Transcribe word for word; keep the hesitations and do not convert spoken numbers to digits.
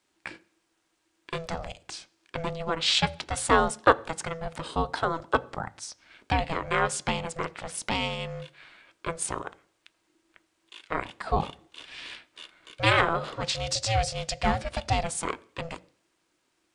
and delete. And then you want to shift the cells up. That's going to move the whole column upwards. There you go. Now Spain is matched with Spain, and so on. All right, cool. Now, what you need to do is you need to go through the data set and get